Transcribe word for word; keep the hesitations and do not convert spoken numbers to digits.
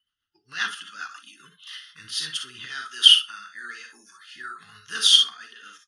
left value, and since we have this uh, area over here on this side of